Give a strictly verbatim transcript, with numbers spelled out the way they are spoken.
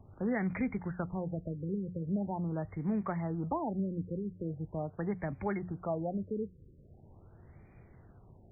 Az ilyen kritikusabb helyzetekben lehet ez magánéleti, munkahelyi, bármi, amikor ütőzitalt, vagy éppen politikai, amikor